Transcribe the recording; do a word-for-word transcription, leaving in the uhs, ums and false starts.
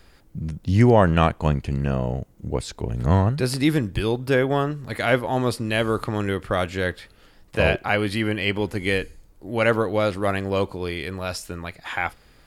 you are not going to know what's going on. Does it even build day one? Like, I've almost never come onto a project that oh. I was even able to get whatever it was running locally in less than like half